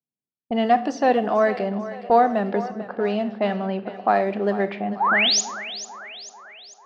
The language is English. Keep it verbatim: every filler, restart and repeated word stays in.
In an episode in Oregon, four members of a Korean family required a liver transplant.